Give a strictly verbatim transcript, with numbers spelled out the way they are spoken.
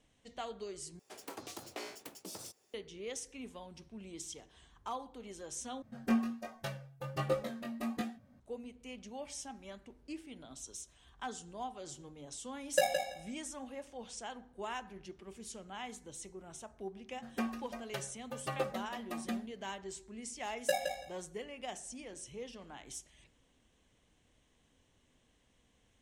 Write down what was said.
Edital dois mil de escrivão de polícia. Autorização. Comitê de Orçamento e Finanças. As novas nomeações visam reforçar o quadro de profissionais da segurança pública, fortalecendo os trabalhos em unidades policiais das delegacias regionais.